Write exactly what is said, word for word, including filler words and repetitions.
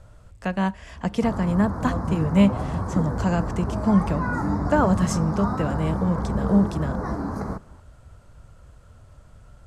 果が明らかになったっていうね、その科学的根拠が私にとってはね、大きな大きな